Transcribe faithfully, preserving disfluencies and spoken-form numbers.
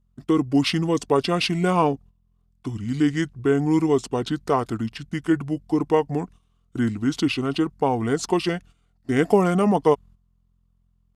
तर बशीन वचपाचें आशिल्लें हांव. तरी लेगीत बेंगळूर वचपाची तातडीची तिकेट बूक करपाक म्हूण रेल्वे स्टेशनाचेर पावलेंच कशें तें कळेंना म्हाका.